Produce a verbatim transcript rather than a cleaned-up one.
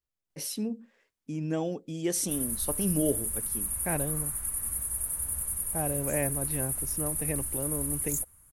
péssimo e não. E assim, só tem morro aqui. Caramba. Caramba, é, não adianta. Se não é um terreno plano, não tem